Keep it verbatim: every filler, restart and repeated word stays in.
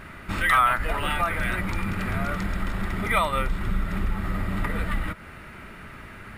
They got uh, more lines like than that. Look at all those.